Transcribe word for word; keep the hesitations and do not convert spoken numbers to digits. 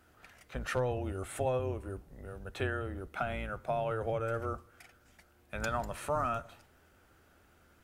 control your flow of your, your material, your paint or poly or whatever. And then on the front,